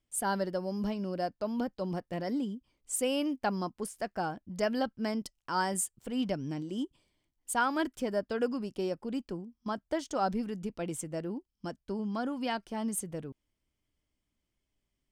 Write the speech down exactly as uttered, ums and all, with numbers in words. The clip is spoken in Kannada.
ಸಾವಿರದ ಒಂಬೈನೂರ ತೊಂಬತ್ತೊಂಬತ್ತರಲ್ಲಿ ಸೇನ್ ತಮ್ಮ ಪುಸ್ತಕ ಡೆವಲಪ್‌ಮೆಂಟ್ ಆಸ್ ಫ್ರೀಡಂನಲ್ಲಿ ಸಾಮರ್ಥ್ಯದ ತೊಡಗುವಿಕೆಯ ಕುರಿತು ಮತ್ತಷ್ಟು ಅಭಿವೃದ್ಧಿಪಡಿಸಿದರು ಮತ್ತು ಮರು-ವ್ಯಾಖ್ಯಾನಿಸಿದರು.